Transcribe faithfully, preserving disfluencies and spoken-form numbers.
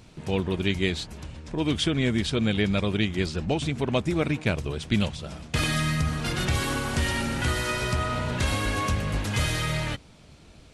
Paul Rodríguez. Producción y edición Elena Rodríguez. Voz informativa Ricardo Espinosa.